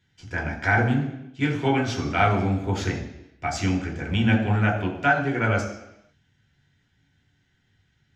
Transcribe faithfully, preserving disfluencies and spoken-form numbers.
Gitana Carmen y el joven soldado don José, pasión que termina con la total degradación.